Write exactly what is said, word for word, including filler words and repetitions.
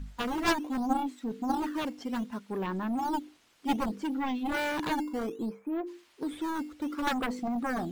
आरो आंखौनि सुतनि हारथिरां थाखौ लानानै गिदिरथि गैया आंखौ एसे उसु खुथु खालामगासिनो दं